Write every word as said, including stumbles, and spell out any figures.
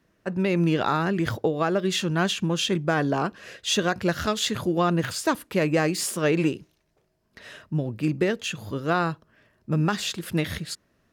אחד מהם נראה לכאורה לראשונה שמו של בעלה, שרק לאחר שחרורה נחשף כי היה ישראלי. מור גילברט שוחררה ממש לפני חיסון.